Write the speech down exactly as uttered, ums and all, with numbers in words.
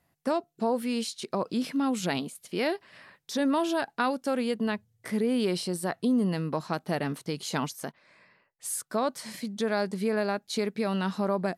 To powieść o ich małżeństwie, czy może autor jednak kryje się za innym bohaterem w tej książce? Scott Fitzgerald wiele lat cierpiał na chorobę